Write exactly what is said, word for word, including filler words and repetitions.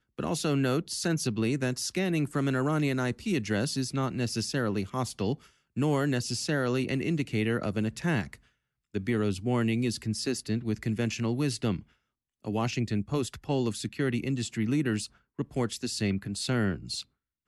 but also notes sensibly that scanning from an Iranian I P address is not necessarily hostile, nor necessarily an indicator of an attack. The Bureau's warning is consistent with conventional wisdom. A Washington Post poll of security industry leaders reports the same concerns.